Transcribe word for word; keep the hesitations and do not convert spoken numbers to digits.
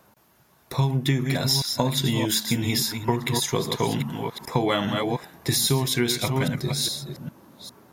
Paul Dukas also used in his orchestral tone poem "The Sorcerer's Apprentice".